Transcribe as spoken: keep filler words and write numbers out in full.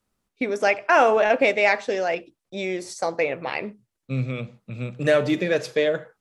he was like, oh, okay, they actually like used something of mine. Mm-hmm, mm-hmm. Now, do you think that's fair?